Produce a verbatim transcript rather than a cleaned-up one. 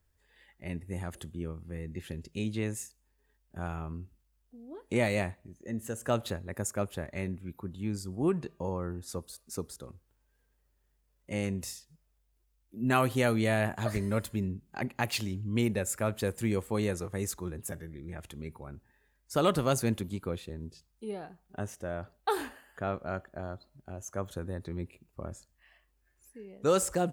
and they have to be of uh, different ages. Um, what? Yeah, yeah. And it's a sculpture, like a sculpture. And we could use wood or soap, soapstone. And now here we are, having not been actually made a sculpture three or four years of high school, and suddenly we have to make one. So a lot of us went to Gikosh and yeah. asked a, a, a, a sculptor there to make it for us. Serious. Those sculpt-